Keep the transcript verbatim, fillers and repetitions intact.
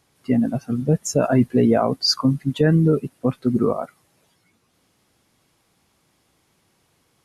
Ottiene la salvezza ai play-out sconfiggendo il Portogruaro.